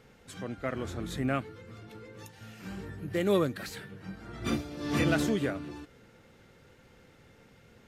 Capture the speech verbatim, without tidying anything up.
Con Carlos Alsina, de nuevo en casa, en la suya.